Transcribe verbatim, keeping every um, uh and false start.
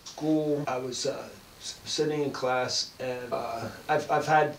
school, I was uh, sitting in class, and uh, I've, I've had